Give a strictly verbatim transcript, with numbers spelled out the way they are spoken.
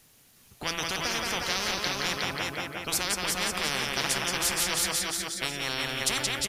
Cuando tú estás enfocado en tu meta, tú sabes muy bien que hacer ejercicio en el